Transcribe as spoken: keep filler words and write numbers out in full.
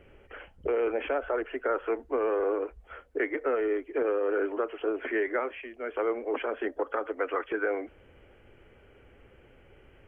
Neșansa lipsit ca să rezultatul să fie egal și noi să avem o șansă importantă pentru a accede în